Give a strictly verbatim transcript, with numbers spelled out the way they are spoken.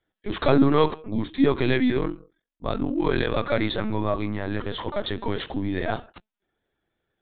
Euskaldunok guztiok elebidun, badugu elebakar izango bagina legez jokatzeko eskubidea.